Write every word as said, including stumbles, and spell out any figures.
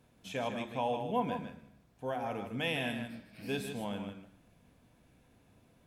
shall be called woman, for out of man this one